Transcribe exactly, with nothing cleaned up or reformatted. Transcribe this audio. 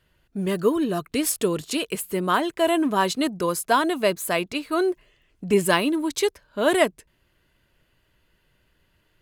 مےٚ گوٚو لۄکٹہ سٹورچہِ استعمال کرن واجنہ دوستانہٕ ویب سایٹہ ہنٛد ڈیزاین وٕچھتھ حٲرت۔